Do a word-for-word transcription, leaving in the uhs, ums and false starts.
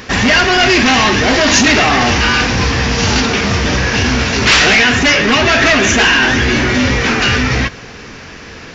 Siamo alla vita, l'omicidio! Ragazzi, nuova corsa!